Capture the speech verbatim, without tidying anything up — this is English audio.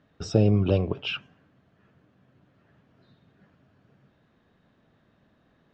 the same language.